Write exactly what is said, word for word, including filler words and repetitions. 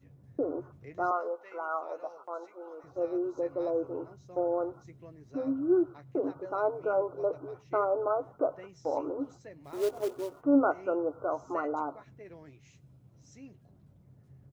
Histórias flora da fonte querida gliding spawn. You think I'm going to let you sign my steps for me? You're taking too much on yourself, my lad. Cinco